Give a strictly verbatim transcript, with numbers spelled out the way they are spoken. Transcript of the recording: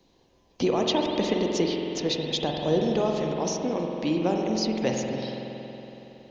Die Ortschaft befindet sich zwischen Stadt Oldendorf im Osten und Bevern im Südwesten.